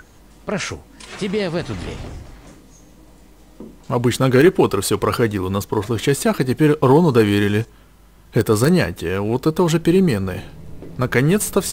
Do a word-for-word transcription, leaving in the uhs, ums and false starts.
Прошу, тебе в эту дверь. Обычно Гарри Поттер все проходил у нас в прошлых частях, а теперь Рону доверили это занятие. Вот это уже перемены. Наконец-то все.